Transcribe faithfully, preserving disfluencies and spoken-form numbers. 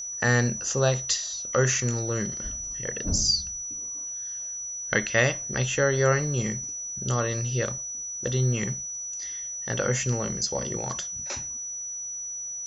and select Ocean Loom. Here it is. Okay, make sure you're in New, not in here, but in New, and Ocean Loom is what you want.